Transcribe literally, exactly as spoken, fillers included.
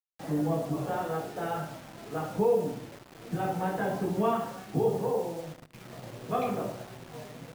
Semua buta, rata, lakung, gelap mata semua bohong. Bangun dong.